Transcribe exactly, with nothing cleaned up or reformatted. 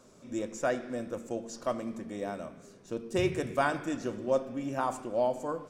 the excitement of folks coming to Guyana. So take advantage of what we have to offer.